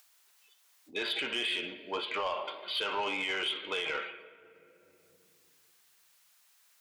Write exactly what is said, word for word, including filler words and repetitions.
This tradition was dropped several years later.